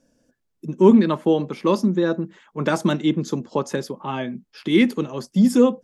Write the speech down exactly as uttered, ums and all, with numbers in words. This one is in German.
in irgendeiner Form beschlossen werden und dass man eben zum Prozessualen steht. Und aus dieser